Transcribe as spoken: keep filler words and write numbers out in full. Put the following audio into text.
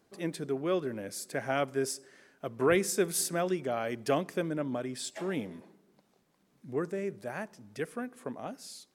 into the wilderness to have this abrasive, smelly guy dunk them in a muddy stream. Were they that different from us?